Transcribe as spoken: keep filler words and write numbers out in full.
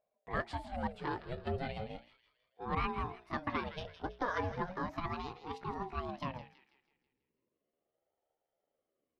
రాక్షసుల మధ్య యుద్ధం జరిగింది. వరాన్ని చంపడానికి గొప్ప ఆయుధం అవసరమని విష్ణువు గ్రహించాడు.